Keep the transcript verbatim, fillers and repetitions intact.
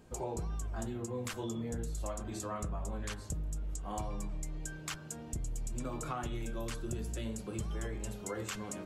Quote, I need a room full of mirrors so I can be surrounded by winners. Um, you know, Kanye goes through his things, but he's very inspirational and